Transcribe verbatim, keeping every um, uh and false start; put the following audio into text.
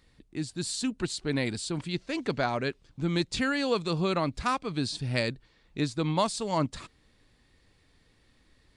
is the supraspinatus. So if you think about it, the material of the hood on top of his head is the muscle on top.